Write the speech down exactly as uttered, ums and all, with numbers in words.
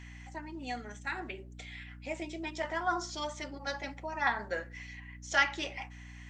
essa menina, sabe? Recentemente até lançou a segunda temporada. Só que